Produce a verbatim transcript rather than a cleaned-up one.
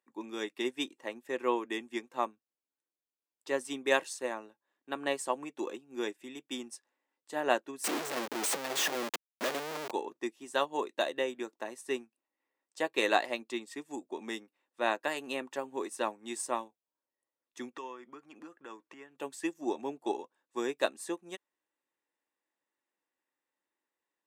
của người kế vị Thánh Phêrô đến viếng thăm. Cha Jean Bercel, năm nay sáu mươi tuổi, người Philippines, cha là tu sĩ dòng đã đến Mông Cổ từ khi giáo hội tại đây được tái sinh. Cha kể lại hành trình sứ vụ của mình và các anh em trong hội dòng như sau. Chúng tôi bước những bước đầu tiên trong sứ vụ ở Mông Cổ với cảm xúc nhất